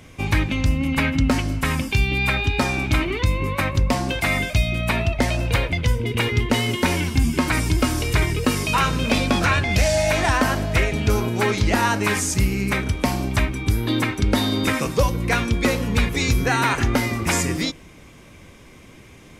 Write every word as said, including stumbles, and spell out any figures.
Decir que todo cambió en mi vida ese día.